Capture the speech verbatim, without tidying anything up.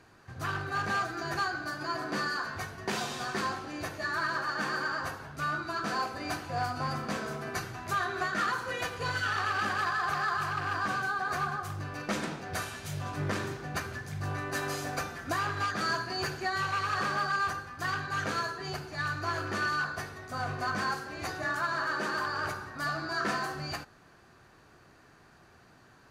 Mamma, mamma, mamma, mamma, mamma Africa, mamma Africa, mamma, mamma Africa. Mamma Africa, mamma Africa, mamma, mamma Africa, mamma Africa.